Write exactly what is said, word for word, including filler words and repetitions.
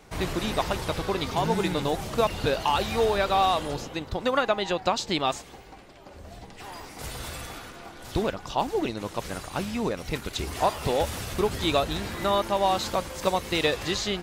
でフリーが入ったところにカーモグリンのノックアップ、アイオーヤがもうすでにとんでもないダメージを出しています。どうやらカーモグリンのノックアップじゃなくアイオーヤの天と地。あとフロッキーがインナータワー下捕まっている。自身